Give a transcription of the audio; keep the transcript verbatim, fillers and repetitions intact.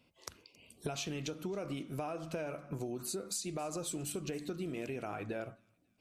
La sceneggiatura di Walter Woods si basa su un soggetto di Mary Rider.